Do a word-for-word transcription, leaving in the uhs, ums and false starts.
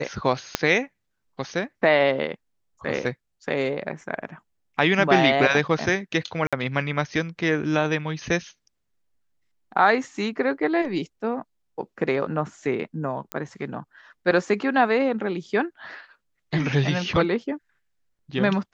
José, José, Sí, sí, José. sí, esa era. Hay una película de Buena. José que es como la misma animación que la de Moisés. Ay, sí, creo que la he visto. O creo, no sé, no, parece que no. Pero sé que una vez en religión, En en el religión, colegio, me ya.